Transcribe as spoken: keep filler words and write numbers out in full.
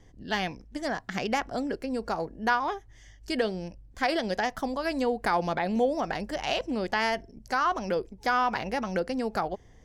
làm, tức là hãy đáp ứng được cái nhu cầu đó, chứ đừng thấy là người ta không có cái nhu cầu mà bạn muốn mà bạn cứ ép người ta có bằng được, cho bạn cái bằng được cái nhu cầu.